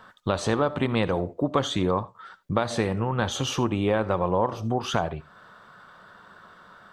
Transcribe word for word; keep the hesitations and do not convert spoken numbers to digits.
La seva primera ocupació va ser en una assessoria de valors borsari.